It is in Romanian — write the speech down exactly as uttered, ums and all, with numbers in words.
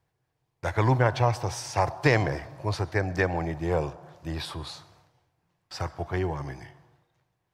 Dacă lumea aceasta s-ar teme, cum să tem demonii de el, de Iisus, s-ar pocăi oamenii.